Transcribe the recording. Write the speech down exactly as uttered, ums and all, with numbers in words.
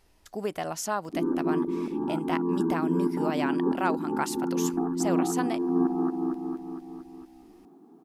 kuvitella saavutettavan, entä mitä on nykyajan rauhankasvatus? Seurassanne